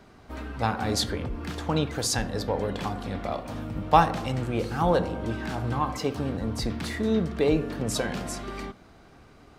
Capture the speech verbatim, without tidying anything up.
that ice cream. twenty percent is what we're talking about. But in reality, we have not taken into two big concerns.